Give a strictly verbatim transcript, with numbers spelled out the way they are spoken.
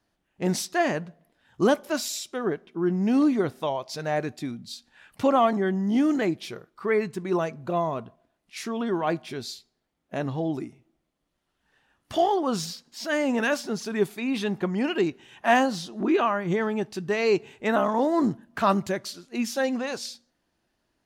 Instead, let the Spirit renew your thoughts and attitudes. Put on your new nature, created to be like God, truly righteous and holy. Paul was saying, in essence, to the Ephesian community, as we are hearing it today in our own context, he's saying this: